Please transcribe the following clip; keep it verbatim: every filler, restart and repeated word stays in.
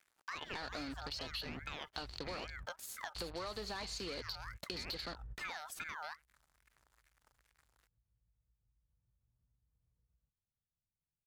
our own perception of the world. The world as I see it is different.